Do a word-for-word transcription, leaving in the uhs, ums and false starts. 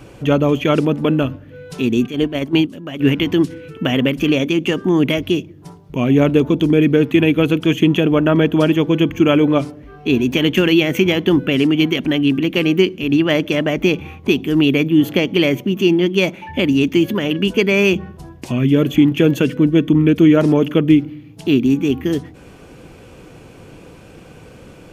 ज़्यादा होशियार मत बनना। अरे चलो बाद में बाजू हटो, तुम बार बार चले आते हो चौक मुँह उठा के। भाई यार देखो तुम मेरी बेइज्जती नहीं कर सकते हो शिनचैन, वरना मैं तुम्हारी चौको चुप चुरा लूँगा। अरे चलो छोड़ो यहाँ से जाओ, तुम पहले मुझे अपना गेम प्ले करने दो। अरे वाह क्या बात है, देखो मेरा जूस का गिलास भी चेंज हो गया और ये तो स्माइल भी कर रहा है। हाँ यार शिनचैन सचमुच में तुमने तो यार मौज कर दी। अरे देखो